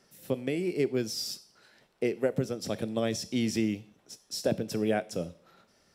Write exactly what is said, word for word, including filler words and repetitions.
For me, it was, it represents like a nice, easy step into Reactor.